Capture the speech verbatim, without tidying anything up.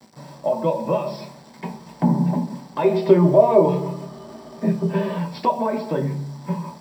I've got this. H two O. Stop wasting.